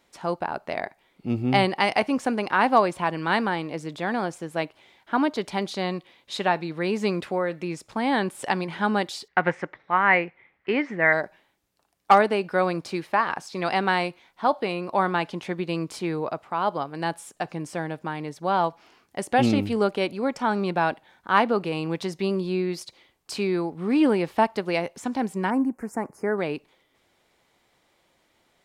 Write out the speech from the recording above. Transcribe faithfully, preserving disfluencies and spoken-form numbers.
hope out there. Mm-hmm. And I, I think something I've always had in my mind as a journalist is like, how much attention should I be raising toward these plants? I mean, how much of a supply is there? Are they growing too fast? You know, am I helping or am I contributing to a problem? And that's a concern of mine as well, especially mm. if you look at, you were telling me about ibogaine, which is being used to really effectively, sometimes ninety percent cure rate.